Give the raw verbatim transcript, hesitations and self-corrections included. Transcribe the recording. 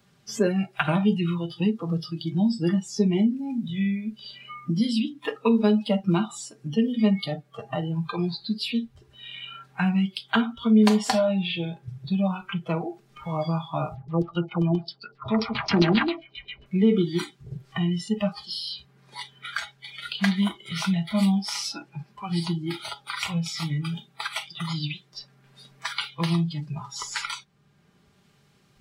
Ravi de vous retrouver pour votre guidance de la semaine du dix-huit au vingt-quatre mars deux mille vingt-quatre. Allez, on commence tout de suite avec un premier message de l'oracle Tao pour avoir euh, votre réponse pour cette semaine. Les béliers, allez c'est parti. Quelle est la tendance pour les béliers pour la semaine du dix-huit au vingt-quatre mars?